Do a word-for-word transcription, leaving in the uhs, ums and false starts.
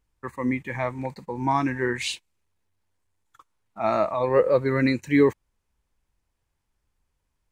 for me to have multiple monitors. Uh, I'll, I'll be running three or